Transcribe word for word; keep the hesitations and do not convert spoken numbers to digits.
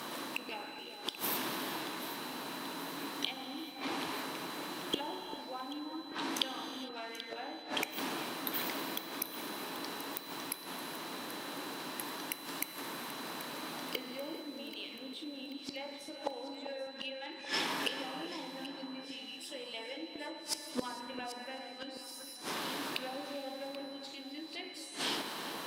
Let's suppose you are given eleven items in the series, so eleven plus one divided by twelve divided by which gives you six.